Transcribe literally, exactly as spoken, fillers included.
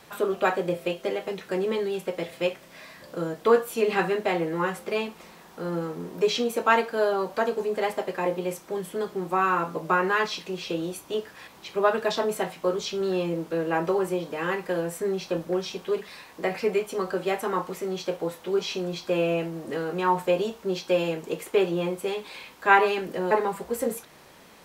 absolut toate defectele, pentru că nimeni nu este perfect, toți le avem pe ale noastre, deși mi se pare că toate cuvintele astea pe care vi le spun sună cumva banal și clișeistic și probabil că așa mi s-ar fi părut și mie la douăzeci de ani, că sunt niște bullshit-uri, dar credeți-mă că viața m-a pus în niște posturi și niște, mi-a oferit niște experiențe care, care m-au făcut să-mi